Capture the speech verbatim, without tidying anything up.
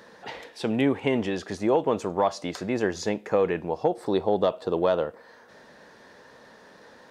some new hinges because the old ones are rusty, so these are zinc coated and will hopefully hold up to the weather.